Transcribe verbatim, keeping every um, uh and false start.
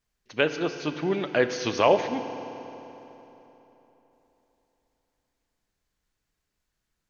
Besseres zu tun, als zu saufen?